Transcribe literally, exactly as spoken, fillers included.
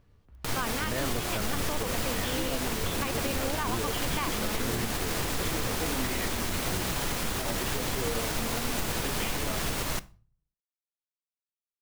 ก่อนหน้านี้เห็นทำตัวปกติดีใครจะไปรู้ล่ะว่าเขาคิดแบบนั้น